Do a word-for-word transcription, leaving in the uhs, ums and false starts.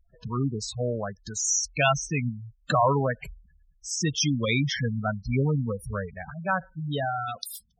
through this whole, like, disgusting garlic situation that I'm dealing with right now. I got the, uh,